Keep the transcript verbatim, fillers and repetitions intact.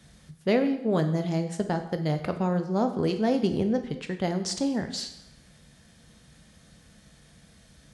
very one that hangs about the neck of our lovely lady in the picture downstairs.